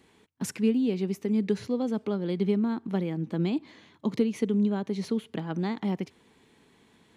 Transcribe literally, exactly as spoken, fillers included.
A skvělý je, že vy jste mě doslova zaplavili dvěma variantami, o kterých se domníváte, že jsou správné a já teď